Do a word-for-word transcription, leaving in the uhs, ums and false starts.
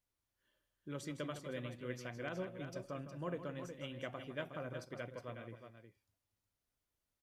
Los síntomas pueden incluir sangrado, hinchazón, moretones e incapacidad para respirar por la nariz.